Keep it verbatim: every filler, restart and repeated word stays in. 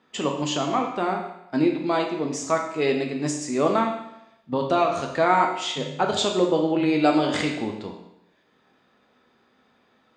שלו, כמו שאמרת, אני דוגמה הייתי במשחק נגד נס ציונה, באותה הרחקה שעד עכשיו לא ברור לי למה הרחיקו אותו.